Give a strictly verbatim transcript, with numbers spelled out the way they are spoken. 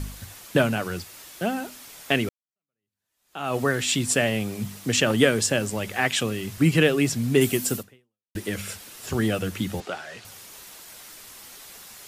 No, not Riz. Uh, anyway. Uh, where she's saying, Michelle Yeoh says, like, actually, we could at least make it to the payload if three other people die.